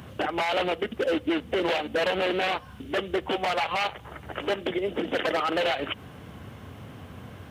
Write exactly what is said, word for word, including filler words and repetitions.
isticmaalana dhibka ay jeesteen waan garanaynaa dambi kuma laha dambiga intiisa badan annaga